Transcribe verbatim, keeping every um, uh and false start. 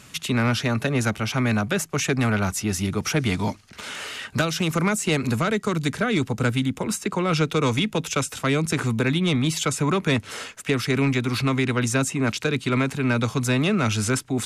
Na naszej antenie zapraszamy na bezpośrednią relację z jego przebiegu. Dalsze informacje. Dwa rekordy kraju poprawili polscy kolarze torowi podczas trwających w Berlinie Mistrzostw Europy. W pierwszej rundzie drużynowej rywalizacji na cztery kilometry na dochodzenie nasz zespół